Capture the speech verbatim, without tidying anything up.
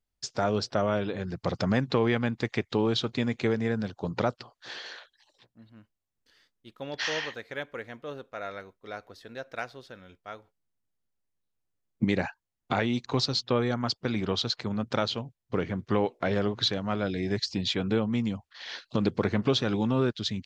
estado estaba el, el departamento. Obviamente que todo eso tiene que venir en el contrato. Uh-huh. ¿Y cómo puedo proteger, por ejemplo, para la, la cuestión de atrasos en el pago? Mira, hay cosas todavía más peligrosas que un atraso. Por ejemplo, hay algo que se llama la ley de extinción de dominio, donde, por ejemplo, si alguno de tus